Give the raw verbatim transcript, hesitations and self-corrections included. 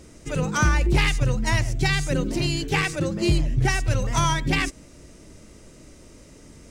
Capital I, capital S, capital T, capital E, capital R, capital